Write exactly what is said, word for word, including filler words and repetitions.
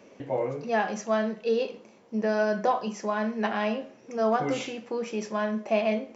ya is one eight the dog is one nine the one two three push is one ten